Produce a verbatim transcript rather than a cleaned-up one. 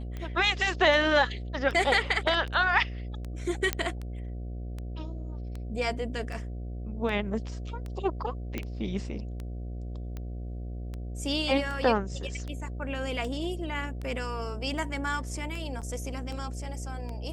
Me hiciste daño. Ya te toca. Bueno, esto es un poco difícil. Sí, Entonces. yo, yo quizás por lo de las islas, pero vi las demás opciones y no sé si las demás opciones son islas.